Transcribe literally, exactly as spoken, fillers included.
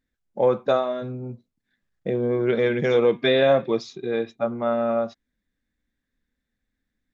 OTAN, Eu- Unión Europea, pues eh, están más